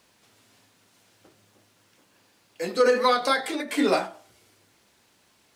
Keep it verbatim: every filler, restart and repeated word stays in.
Então ele vai estar aquele que lá.